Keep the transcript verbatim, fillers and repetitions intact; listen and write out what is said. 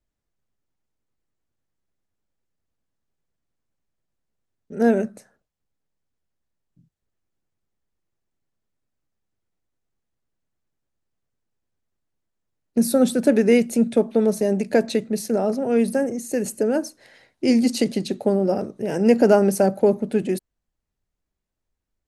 Evet. E sonuçta tabii reyting toplaması yani dikkat çekmesi lazım. O yüzden ister istemez ilgi çekici konular yani ne kadar mesela korkutucu.